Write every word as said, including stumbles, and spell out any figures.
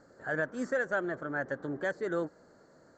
हज़रत ईसा अलैहिस्सलाम ने फरमाया था तुम कैसे लोग